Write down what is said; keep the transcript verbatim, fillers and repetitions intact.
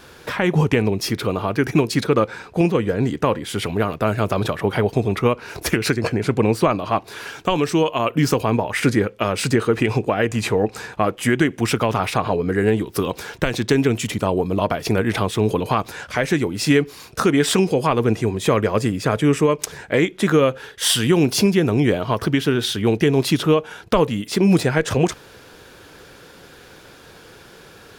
开过电动汽车呢哈，这个电动汽车的工作原理到底是什么样的？当然像咱们小时候开过碰碰车，这个事情肯定是不能算的哈。当我们说啊、呃、绿色环保、世界呃世界和平、我爱地球啊、呃，绝对不是高大上哈，我们人人有责。但是真正具体到我们老百姓的日常生活的话，还是有一些特别生活化的问题，我们需要了解一下。就是说，哎，这个使用清洁能源哈，特别是使用电动汽车，到底目前还成不成？